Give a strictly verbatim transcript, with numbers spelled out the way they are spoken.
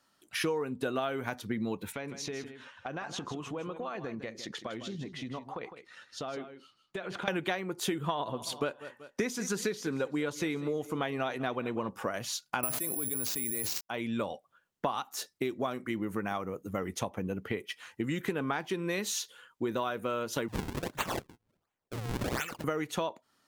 Shaw and Dalot had to be more defensive. And that's, of course, where Maguire then gets exposed, isn't it? Because he's not quick. So that was kind of a game of two halves. But this is a system that we are seeing more from Man United now when they want to press. And I think we're going to see this a lot. But it won't be with Ronaldo at the very top end of the pitch. If you can imagine this with either, so, at the very top,